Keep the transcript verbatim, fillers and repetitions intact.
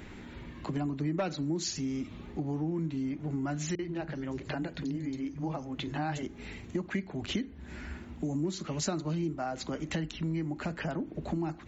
kugira ngo duhimbaze umunsi Uburundi bumaze imyaka mirongo itandatu n'ibiri buhabuje intahe yo kwikukira. Uwo munsi ukaba usanzwe himbazwa itariki imwe mu Kakaro uko umwaka